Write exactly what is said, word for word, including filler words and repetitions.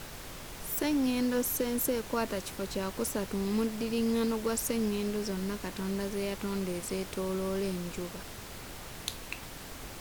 Ssengendo Ssensi ekwata kifo kya kusatu mu muddiringano gwa ssengendo zonna Katonda ze yatonda ezeetooloola enjuba.